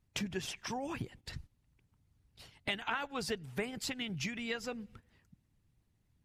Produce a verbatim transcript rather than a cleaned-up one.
to destroy it. And I was advancing in Judaism